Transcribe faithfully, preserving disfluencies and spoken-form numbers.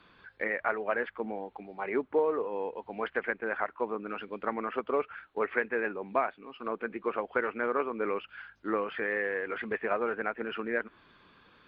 eh, a lugares como, como Mariupol o, o como este frente de Kharkov donde nos encontramos nosotros, o el frente del Donbass, ¿no? Son auténticos agujeros negros donde los los, eh, los investigadores de Naciones Unidas